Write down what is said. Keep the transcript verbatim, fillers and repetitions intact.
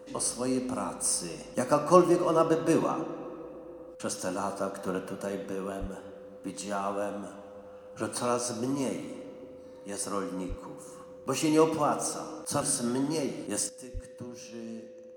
o swojej pracy, jakakolwiek ona by była. Przez te lata, które tutaj byłem, widziałem, że coraz mniej jest rolników, bo się nie opłaca. Coraz mniej jest tych, którzy